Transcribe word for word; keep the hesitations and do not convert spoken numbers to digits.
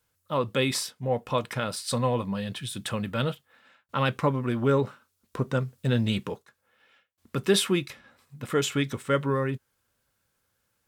I'll base more podcasts on all of my interviews with Tony Bennett, and I probably will put them in an ebook. But this week, the first week of February,